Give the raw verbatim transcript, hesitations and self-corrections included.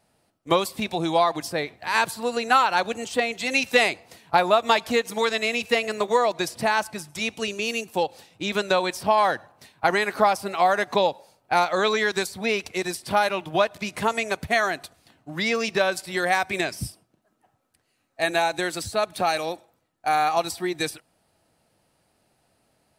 Most people who are would say, absolutely not. I wouldn't change anything. I love my kids more than anything in the world. This task is deeply meaningful, even though it's hard. I ran across an article uh, earlier this week. It is titled, What Becoming a Parent Really Does to Your Happiness. And uh, there's a subtitle. Uh, I'll just read this.